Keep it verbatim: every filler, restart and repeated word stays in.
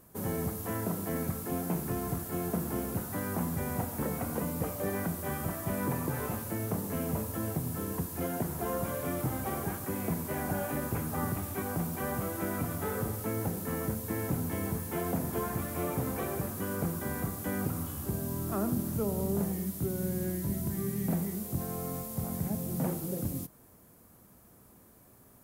Sorry, baby, I had to be late.